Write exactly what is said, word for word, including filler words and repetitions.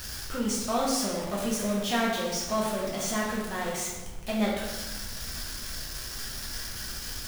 Priest also, of his own charges, offered a sacrifice, and that